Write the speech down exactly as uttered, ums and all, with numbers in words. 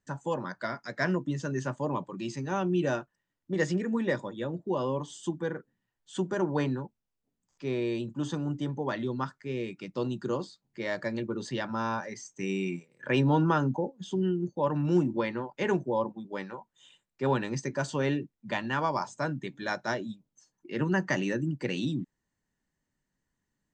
esa forma. Acá, acá no piensan de esa forma, porque dicen, ah, mira, mira, sin ir muy lejos, ya un jugador súper, súper bueno, que incluso en un tiempo valió más que, que Toni Kroos, que acá en el Perú se llama este, Raymond Manco, es un jugador muy bueno, era un jugador muy bueno, que bueno, en este caso él ganaba bastante plata y era una calidad increíble.